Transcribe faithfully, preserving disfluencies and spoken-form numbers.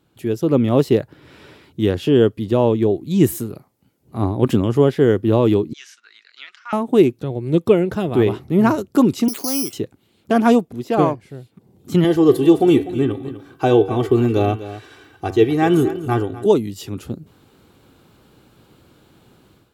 角色的描写也是比较有意思的啊，我只能说是比较有意思的一点，因为他会对我们的个人看法吧，对，因为他更青春一些，但是他又不像是今天说的足球风云那种那种，还有我刚刚说的那个啊洁癖男子那种过于青春。